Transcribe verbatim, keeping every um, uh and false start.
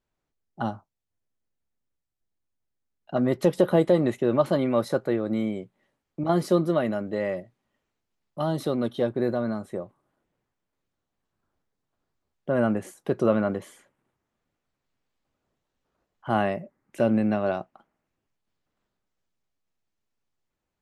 あ、あ、めちゃくちゃ買いたいんですけど、まさに今おっしゃったように、マンション住まいなんで、マンションの規約でダメなんですよ。ダメなんです。ペットダメなんです。はい。残念ながら。